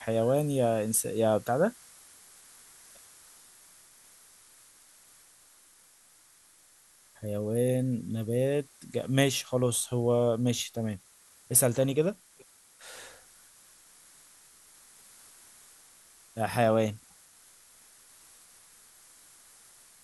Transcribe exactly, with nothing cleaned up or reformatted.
حيوان يا إنس... يا بتاع ده. حيوان، نبات، ج... ماشي خلاص، هو ماشي تمام. اسأل تاني كده. آه، حيوان.